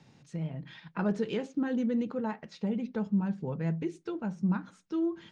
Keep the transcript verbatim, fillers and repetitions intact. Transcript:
Erzählen. Aber zuerst mal, liebe Nicola, stell dich doch mal vor. Wer bist du? Was machst du?